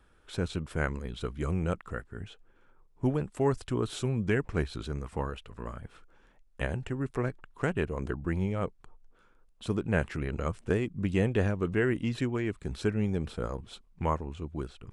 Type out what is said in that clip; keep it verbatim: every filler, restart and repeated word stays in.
successive families of young nutcrackers who went forth to assume their places in the forest of life and to reflect credit on their bringing up, so that naturally enough they began to have a very easy way of considering themselves models of wisdom.